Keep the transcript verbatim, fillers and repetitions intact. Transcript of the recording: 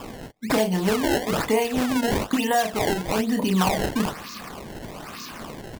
Der Gewinner ist derjenige Spieler, der am Ende die meisten